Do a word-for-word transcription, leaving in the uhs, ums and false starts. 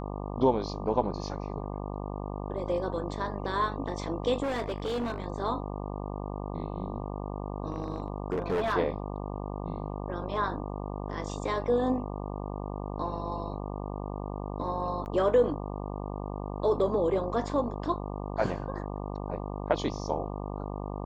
누가 먼저 너가 먼저 시작해 그러면. 그래 내가 먼저 한다. 나 잠 깨줘야 돼 게임하면서. 음. 어 그러면 오케이, 오케이. 음. 그러면 나 시작은 어, 어 여름. 어 너무 어려운가 처음부터? 아니야. 할 수 있어.